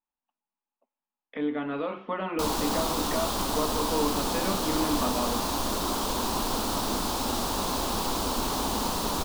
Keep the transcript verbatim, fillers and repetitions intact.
El ganador fueron los Chicago Cubs, cuatro juegos a cero y un empatado.